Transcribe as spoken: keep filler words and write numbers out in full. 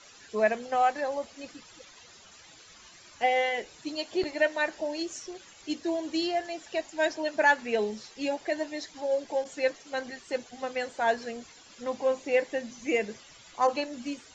eu era menor, ela tinha que, uh, tinha que ir gramar com isso e tu um dia nem sequer te vais lembrar deles. E eu cada vez que vou a um concerto mando-lhe sempre uma mensagem no concerto a dizer: alguém me disse